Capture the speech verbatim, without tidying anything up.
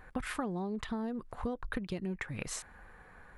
but for a long time, Quilp could get no trace.